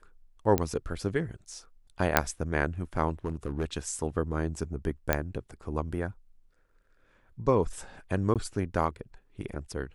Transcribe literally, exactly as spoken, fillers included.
Or was it perseverance? I asked the man who found one of the richest silver mines in the Big Bend of the Columbia. Both, and mostly dogged, he answered.